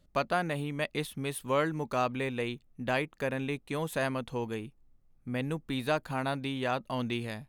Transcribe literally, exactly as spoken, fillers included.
ਪਤਾ ਨਹੀਂ ਮੈਂ ਇਸ ਮਿਸ ਵਰਲਡ ਮੁਕਾਬਲੇ ਲਈ ਡਾਈਟ ਕਰਨ ਲਈ ਕਿਉਂ ਸਹਿਮਤ ਹੋ ਗਈ। ਮੈਨੂੰ ਪੀਜ਼ਾ ਖਾਣਾ ਦੀ ਯਾਦ ਆਉਂਦੀ ਹੈ।